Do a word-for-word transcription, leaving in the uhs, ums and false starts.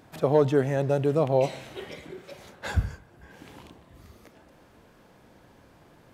to hold your hand under the hole.